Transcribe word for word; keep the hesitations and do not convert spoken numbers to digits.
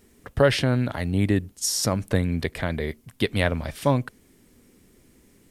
depression. I needed something to kind of get me out of my funk.